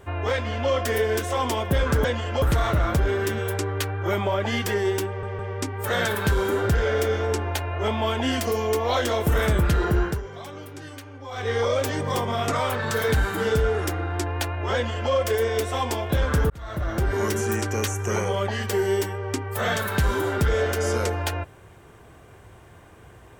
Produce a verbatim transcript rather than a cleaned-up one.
When you know they, some of them when you know far away. When money dey, friend go dey. When money go, all your friends go. All they only come around when you When you know they, some of them go far away. When money dey, friend go dey.